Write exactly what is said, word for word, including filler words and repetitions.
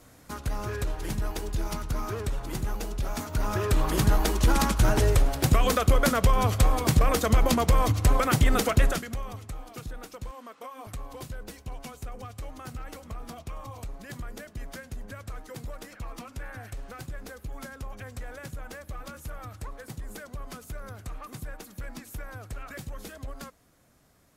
Baronda toi ben abord, parle cha mabo mabo, bana ina toi eta bimo. Joshena toi ba ma ko, ko baby o o sawa to manayo malo o. Ni manye bitendi bia ba kyongo ni alone. Na tende fule lo engelesa ne balasa. Excusez-moi ma sœur, vous êtes vénisseur. Décrochez mon